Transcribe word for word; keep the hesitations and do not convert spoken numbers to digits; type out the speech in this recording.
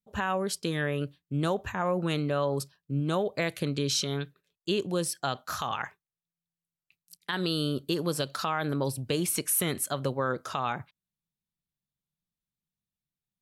power steering, no power windows, no air conditioning. It was a car. I mean, it was a car in the most basic sense of the word car.